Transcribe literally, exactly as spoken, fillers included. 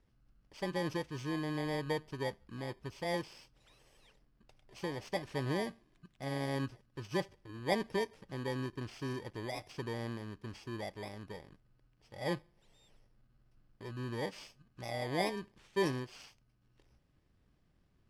Sometimes you have to zoom in a little bit to get more precise. So let's start from here, and just then click, and then you can see it locks it in, and you can see that line going. So, we'll do this. Now around finish,